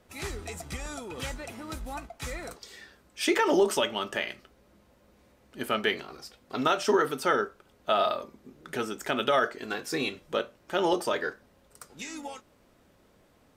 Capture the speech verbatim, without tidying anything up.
Goo. It's goo. Yeah, but who would want goo? She kind of looks like Montaigne, if I'm being honest. I'm not sure if it's her, uh, because it's kind of dark in that scene, but kind of looks like her. You want...